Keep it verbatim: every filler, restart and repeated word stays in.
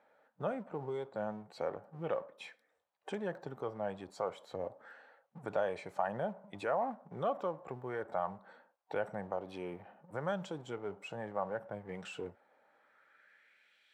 No i próbuje ten cel wyrobić. Czyli jak tylko znajdzie coś, co wydaje się fajne i działa, no to próbuje tam to jak najbardziej wymęczyć, żeby przynieść Wam jak największy